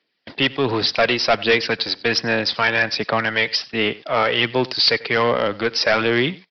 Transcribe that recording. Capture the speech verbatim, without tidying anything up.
people who study subjects such as business, finance, economics, they are able to secure a good salary